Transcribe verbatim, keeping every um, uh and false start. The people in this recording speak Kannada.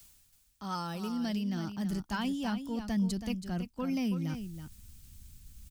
ಆ ಅಳಿಲ್ ಮರಿನ ಅದ್ರ ತಾಯಿ ಯಾಕೋ ತನ್ ಜೊತೆ ಕರ್ಕೊಳ್ಳೇ ಇಲ್ಲ.